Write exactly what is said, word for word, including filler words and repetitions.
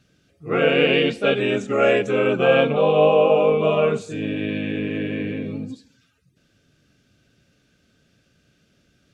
Grace that is greater than all our sins.